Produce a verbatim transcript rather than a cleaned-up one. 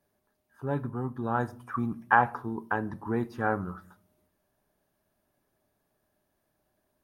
Flaggburgh lies between Achill and Great Yarmouth.